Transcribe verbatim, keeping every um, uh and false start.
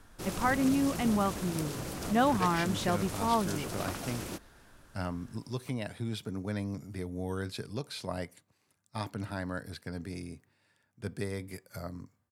I pardon you and welcome you. No harm shall befall you. But I think um, looking at who's been winning the awards, it looks like Oppenheimer is going to be the big um,